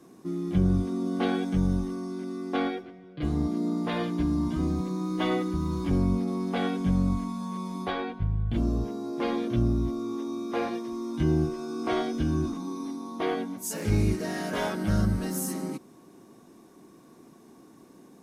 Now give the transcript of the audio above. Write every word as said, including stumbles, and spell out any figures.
Say that I'm not missing you.